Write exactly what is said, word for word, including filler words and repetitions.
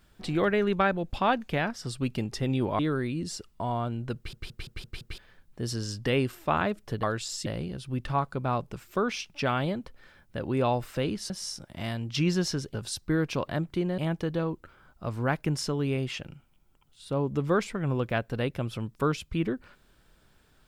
To Your Daily Bible Podcast as we continue our series on the P P P P P. This is day five today as we talk about the first giant that we all face and Jesus' of spiritual emptiness, antidote of reconciliation. So the verse we're going to look at today comes from First Peter